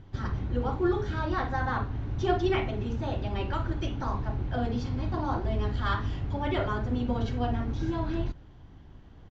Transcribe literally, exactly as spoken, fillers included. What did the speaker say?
ค่ะหรือว่าคุณลูกค้าอยากจะแบบเที่ยวที่ไหนเป็นพิเศษยังไงก็คือติดต่อกับเออดิฉันได้ตลอดเลยนะคะเพราะว่าเดี๋ยวเราจะมีโบรชัวร์นำเที่ยวให้